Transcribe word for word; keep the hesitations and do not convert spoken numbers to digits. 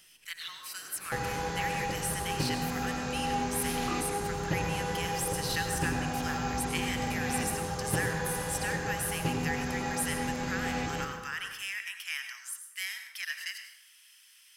Then Whole Foods Market, they're your destination for unbeatable savings. From premium gifts to show-stopping flowers and irresistible desserts. Start by saving thirty-three percent with Prime on all body care and candles. Then get a fifty